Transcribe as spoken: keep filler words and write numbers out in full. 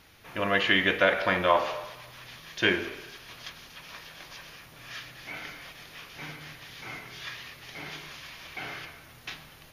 You want to make sure you get that cleaned off too.